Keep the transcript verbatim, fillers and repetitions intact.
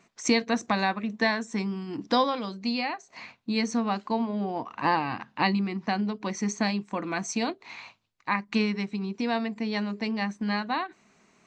ciertas palabritas en todos los días y eso va como a- alimentando pues esa información a que definitivamente ya no tengas nada.